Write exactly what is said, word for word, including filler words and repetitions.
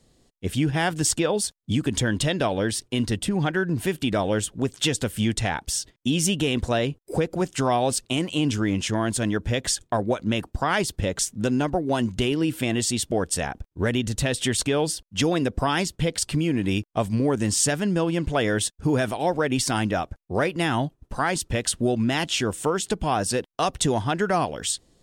If you have the skills, you can turn ten dollars into two hundred fifty dollars with just a few taps. Easy gameplay, quick withdrawals, and injury insurance on your picks are what make Prize Picks the number one daily fantasy sports app. Ready to test your skills? Join the Prize Picks community of more than seven million players who have already signed up. Right now, Prize Picks will match your first deposit up to one hundred dollars.